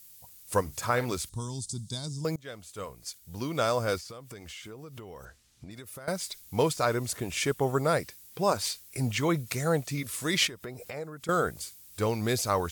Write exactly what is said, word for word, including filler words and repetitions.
From timeless pearls to dazzling gemstones, Blue Nile has something she'll adore. Need it fast? Most items can ship overnight. Plus, enjoy guaranteed free shipping and returns. Don't miss our